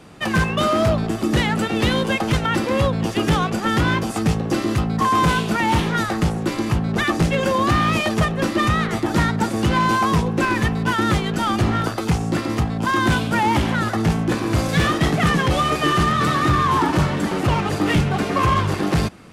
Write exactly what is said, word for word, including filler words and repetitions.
There's a music in my groove, you know I'm hot, oh, red hot. I shoot waves of desire like a slow burning fire, you know I'm hot, oh, red hot. I'm the kind of woman gonna speak the funk.